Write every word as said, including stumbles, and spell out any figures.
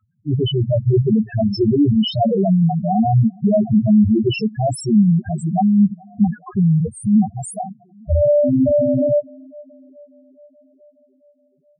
میشه تطبیق به تجربه بیشتر علم مدن یا تنظیم شکست میپذیرن محکوم به سینه هستند.